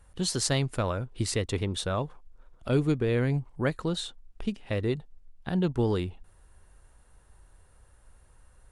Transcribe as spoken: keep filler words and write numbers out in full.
Just the same fellow, he said to himself, overbearing, reckless, pig-headed, and a bully.